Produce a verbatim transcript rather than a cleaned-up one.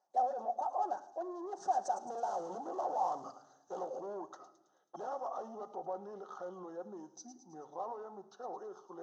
ya hore mokgwa ona o nyenyefatsa melao le melawana ya lekgotla le ha baahi ba tobane le kgaello ya metsi meralo ya metheo e